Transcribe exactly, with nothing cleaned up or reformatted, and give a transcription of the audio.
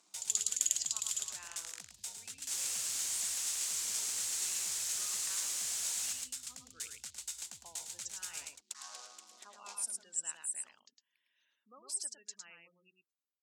Most of the time when we